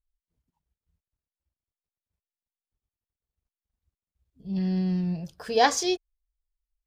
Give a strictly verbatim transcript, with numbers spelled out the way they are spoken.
うーん、悔しい